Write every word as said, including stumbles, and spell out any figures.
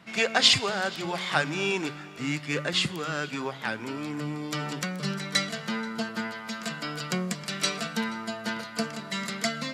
أشواقي وحنيني ليك أشواقي وحنيني